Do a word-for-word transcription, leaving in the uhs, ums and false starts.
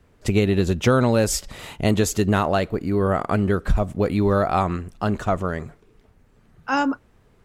investigated as a journalist and just did not like what you were undercover, what you were um, uncovering? Um,